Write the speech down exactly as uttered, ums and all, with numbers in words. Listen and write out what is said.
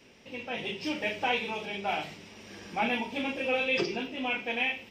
ಹೆಚ್ಚು ಡೆತ್ ಆಗಿರೋದ್ರಿಂದ ಮಾನ್ಯ ಮುಖ್ಯಮಂತ್ರಿಗಳಲ್ಲಿ ವಿನಂತಿ ಮಾಡ್ತೇನೆ,